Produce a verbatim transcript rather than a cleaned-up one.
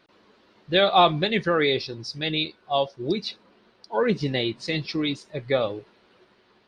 There are many variations, many of which originate centuries ago.